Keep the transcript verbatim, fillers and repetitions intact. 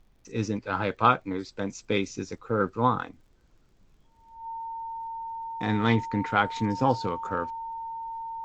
isn't a hypotenuse, bent space is a curved line. And length contraction is also a curve.